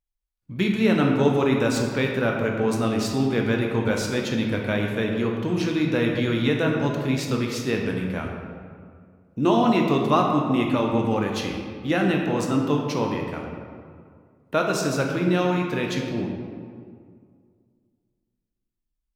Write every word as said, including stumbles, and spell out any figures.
Biblija nam govori da su Petra prepoznali sluge velikoga svećenika Kajfe i optužili da je bio jedan od Kristovih sljedbenika. No on je to dva put nijekao govoreći, ja ne poznam tog čovjeka. Tada se zaklinjao i treći put.